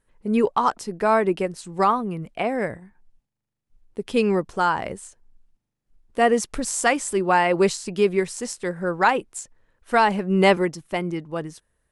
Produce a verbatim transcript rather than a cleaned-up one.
and you ought to guard against wrong and error." The king replies, "That is precisely why I wish to give your sister her rights, for I have never defended what is